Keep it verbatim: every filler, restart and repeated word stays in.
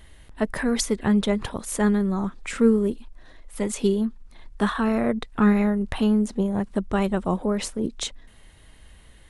"A cursed ungentle son-in-law, truly," says he. "The hard iron pains me like the bite of a horse-leech."